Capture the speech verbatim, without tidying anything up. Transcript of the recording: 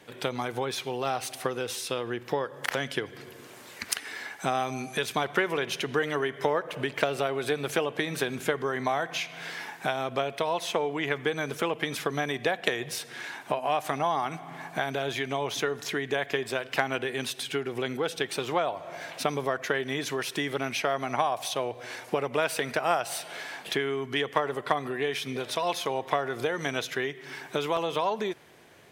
But, uh, my voice will last for this uh, report. Thank you. Um, it's my privilege to bring a report because I was in the Philippines in February, March. Uh, but also we have been in the Philippines for many decades, uh, off and on, and as you know, served three decades at Canada Institute of Linguistics as well. Some of our trainees were Stephen and Charmin Hoff, so what a blessing to us to be a part of a congregation that's also a part of their ministry, as well as all these